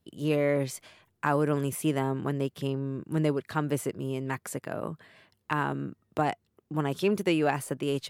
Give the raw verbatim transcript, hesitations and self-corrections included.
years, I would only see them when they came, when they would come visit me in Mexico. Um, but when I came to the U S at the age